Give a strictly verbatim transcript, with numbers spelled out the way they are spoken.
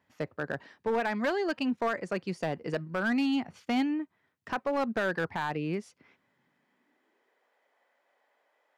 thick burger. But what I'm really looking for is, like you said, is a Bernie thin couple of burger patties.